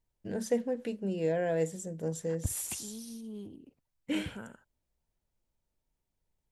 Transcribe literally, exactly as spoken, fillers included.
No sé, es muy pick me girl a veces, entonces... Sí. Ajá.